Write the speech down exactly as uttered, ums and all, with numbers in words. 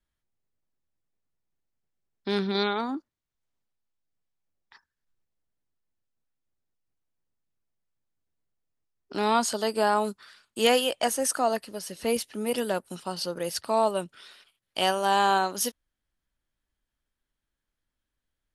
Uhum. Nossa, legal. E aí, essa escola que você fez, primeiro, Léo, vamos falar sobre a escola. Ela, você